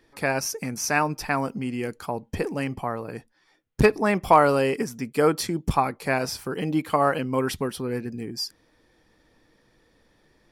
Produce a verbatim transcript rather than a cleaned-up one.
podcast and sound talent media called Pit Lane Parlay. Pit Lane Parlay is the go-to podcast for IndyCar and motorsports related news.